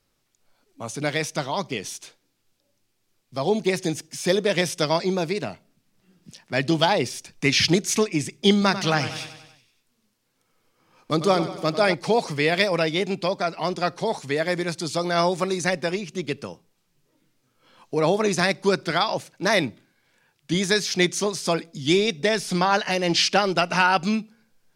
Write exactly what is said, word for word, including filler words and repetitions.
Was du in ein Restaurant gehst. Warum gehst du ins selbe Restaurant immer wieder? Weil du weißt, das Schnitzel ist immer gleich. Wenn, du ein, wenn da ein Koch wäre oder jeden Tag ein anderer Koch wäre, würdest du sagen, na, hoffentlich ist heute der Richtige da. Oder hoffentlich ist er heute gut drauf. Nein, dieses Schnitzel soll jedes Mal einen Standard haben,